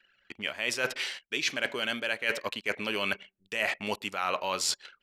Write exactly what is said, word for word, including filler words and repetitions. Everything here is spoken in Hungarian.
mi a helyzet, de ismerek olyan embereket, akiket nagyon demotivál az,